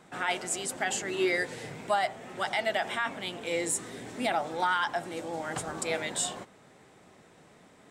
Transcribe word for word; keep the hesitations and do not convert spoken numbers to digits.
High disease pressure year, but what ended up happening is we had a lot of navel orange worm damage.